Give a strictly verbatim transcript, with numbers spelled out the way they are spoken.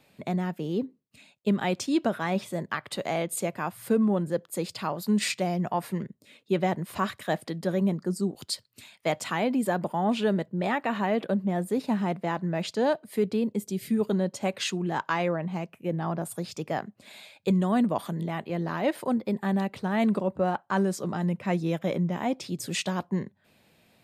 N R W. Im I T-Bereich sind aktuell ca. fünfundsiebzigtausend Stellen offen. Hier werden Fachkräfte dringend gesucht. Wer Teil dieser Branche mit mehr Gehalt und mehr Sicherheit werden möchte, für den ist die führende Tech-Schule Ironhack genau das Richtige. In neun Wochen lernt ihr live und in einer kleinen Gruppe alles, um eine Karriere in der I T zu starten.